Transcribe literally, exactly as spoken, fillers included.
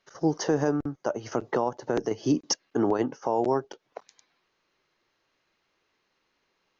to him that he forgot about the heat and went forward.